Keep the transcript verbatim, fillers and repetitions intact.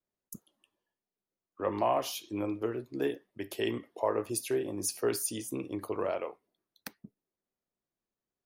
Ramage inadvertently became part of history in his first season in Colorado.